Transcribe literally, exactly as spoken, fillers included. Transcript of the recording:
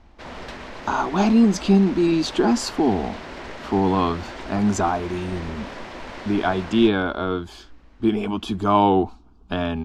Uh, weddings can be stressful, full of anxiety, and the idea of being able to go and